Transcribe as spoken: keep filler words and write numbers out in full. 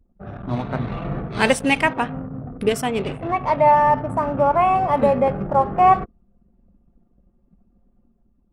Mau makan? Ada snack apa? Biasanya deh. Snack ada pisang goreng, ada daging kroket,